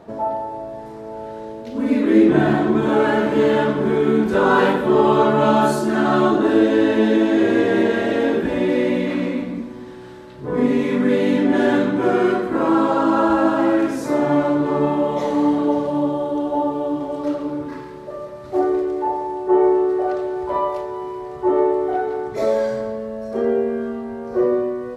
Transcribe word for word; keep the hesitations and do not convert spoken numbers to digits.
We remember him who died for us, now living. We remember Christ our Lord.